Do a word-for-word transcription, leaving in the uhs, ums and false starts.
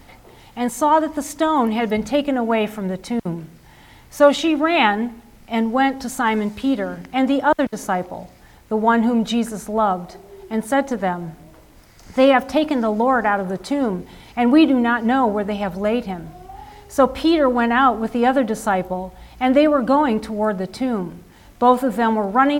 and saw that the stone had been taken away from the tomb. So she ran and went to Simon Peter and the other disciple, the one whom Jesus loved, and said to them, "They have taken the Lord out of the tomb, and we do not know where they have laid him." So Peter went out with the other disciple, and they were going toward the tomb. Both of them were running